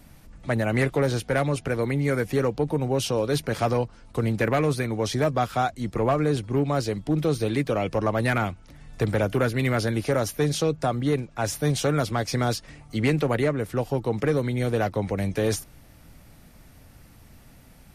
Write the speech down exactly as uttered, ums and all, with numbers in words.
Mañana miércoles esperamos predominio de cielo poco nuboso o despejado, con intervalos de nubosidad baja y probables brumas en puntos del litoral por la mañana. Temperaturas mínimas en ligero ascenso, también ascenso en las máximas y viento variable flojo con predominio de la componente este.